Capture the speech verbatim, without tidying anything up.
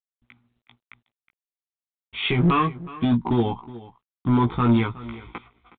Chemin du Gour, Montagnat.